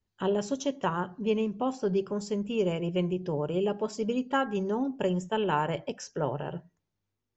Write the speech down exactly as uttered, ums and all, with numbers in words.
Alla società viene imposto di consentire ai rivenditori la possibilità di non preinstallare Explorer.